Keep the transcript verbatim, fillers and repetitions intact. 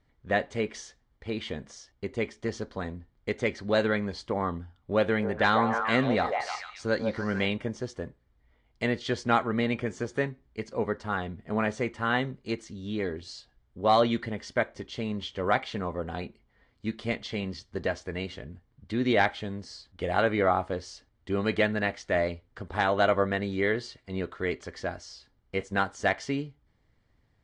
That takes patience. It takes discipline. It takes weathering the storm, weathering the downs and the ups, so that you can remain consistent. And it's just not remaining consistent, it's over time. And when I say time, it's years. While you can expect to change direction overnight, you can't change the destination. Do the actions, get out of your office, do them again the next day, compile that over many years, and you'll create success. It's not sexy,